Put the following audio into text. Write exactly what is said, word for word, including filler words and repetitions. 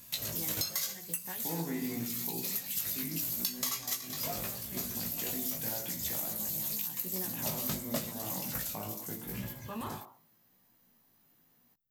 Yan, ito na nakita. For waiting for please with my getting bad guys. Sige na. How to move around while quickly. Mama?